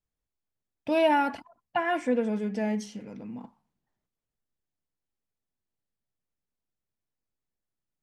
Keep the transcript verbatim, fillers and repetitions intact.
对呀，他大学的时候就在一起了的嘛。